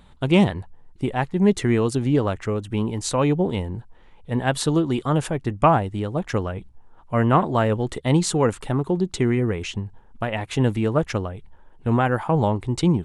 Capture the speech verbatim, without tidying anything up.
Again, the active materials of the electrodes being insoluble in and absolutely unaffected by the electrolyte are not liable to any sort of chemical deterioration by action of the electrolyte, no matter how long continued.